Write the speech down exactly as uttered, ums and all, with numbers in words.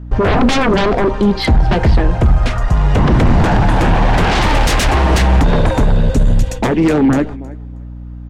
One by one on each section. Audio mic.